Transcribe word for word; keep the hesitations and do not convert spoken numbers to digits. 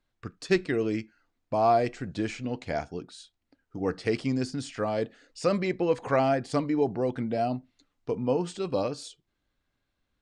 particularly by traditional Catholics who are taking this in stride. Some people have cried, some people have broken down, but most of us